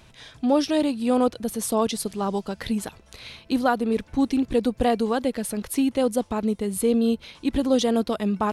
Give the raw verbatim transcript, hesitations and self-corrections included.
Можно е регионот да се соочи со длабока криза. И Владимир Путин предупредува дека санкциите од западните земји и предложеното ембарго